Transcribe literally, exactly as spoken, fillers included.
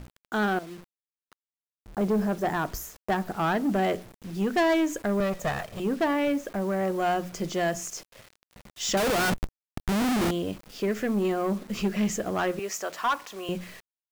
Um, I do have the apps back on, but you guys are where it's at. You guys are where I love to just show up, me, hear from you. You guys, a lot of you still talk to me